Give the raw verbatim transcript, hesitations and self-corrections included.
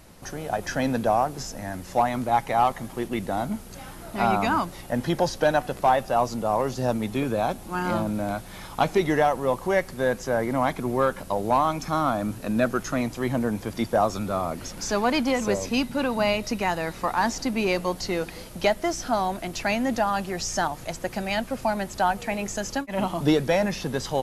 I train the dogs and fly them back out completely done. There you um, go. And people spend up to five thousand dollars to have me do that. Wow. And uh, I figured out real quick that, uh, you know, I could work a long time and never train three hundred fifty thousand dogs. So what he did so. was he put a way together for us to be able to get this home and train the dog yourself. It's the Command Performance Dog Training System. The advantage to this whole